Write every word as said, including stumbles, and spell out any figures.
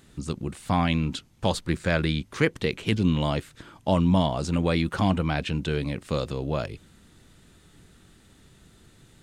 that would find possibly fairly cryptic hidden life on Mars in a way you can't imagine doing it further away.